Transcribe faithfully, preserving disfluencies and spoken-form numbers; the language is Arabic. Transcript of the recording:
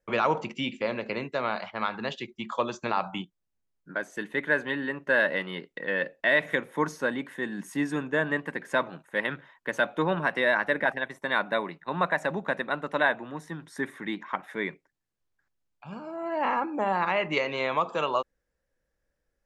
بيلعبوا بتكتيك فاهم، لكن انت ما احنا ما عندناش تكتيك خالص نلعب بيه. بس الفكره يا زميلي اللي انت يعني آه، اخر فرصه ليك في السيزون ده ان انت تكسبهم، فاهم؟ كسبتهم هت... هترجع تنافس تاني على الدوري، هم كسبوك هتبقى انت طالع بموسم صفري حرفيا. اه يا عم عادي يعني، ما اكتر